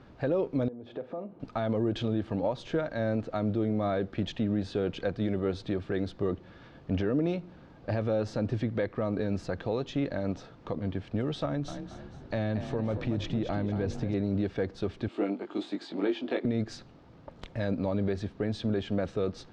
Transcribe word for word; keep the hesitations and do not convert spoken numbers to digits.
Hello, my name is Stefan. I'm originally from Austria and I'm doing my PhD research at the University of Regensburg in Germany. I have a scientific background in psychology and cognitive neuroscience, and for my PhD I'm investigating the effects of different acoustic stimulation techniques and non-invasive brain stimulation methods